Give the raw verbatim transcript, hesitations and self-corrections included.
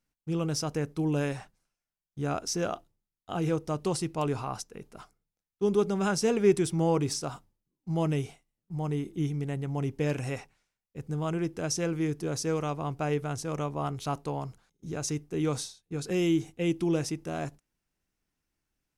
milloin ne sateet tulee, ja se aiheuttaa tosi paljon haasteita. Tuntuu, että on vähän selviytysmoodissa moni, moni ihminen ja moni perhe, että ne vaan yrittää selviytyä seuraavaan päivään, seuraavaan satoon, ja sitten jos, jos ei, ei tule sitä, että